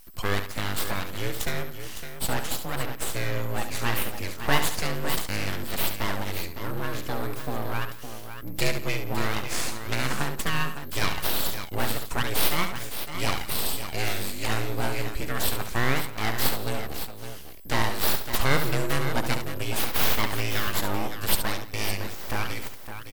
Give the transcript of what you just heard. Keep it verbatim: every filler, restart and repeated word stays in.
podcast on YouTube. So I just wanted to uh, try a few questions and just have any rumors going forward. Did we watch Manhunter? Yes. Was it pretty sick? Yes. Is young William Peterson a fan? Absolutely. Does Tom Noonan look at least seventy years old despite being thirty?